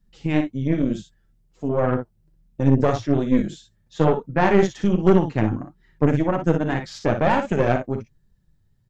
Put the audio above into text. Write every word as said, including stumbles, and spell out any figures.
can't use for an industrial use. So that is too little camera. But if you went up to the next step after that, which